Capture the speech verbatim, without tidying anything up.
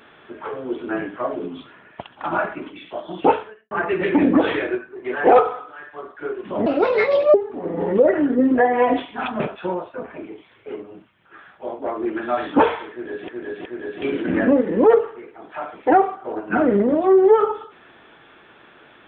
the cause of any problems. And I think he's spot on. I think he can Russia that, you know, what's good at all. I'm not at all, I still think it's in, well, well we were not as good as good as good as he is. Fantastic.